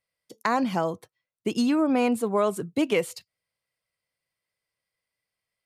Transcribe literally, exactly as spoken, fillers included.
and health, the E U remains the world's biggest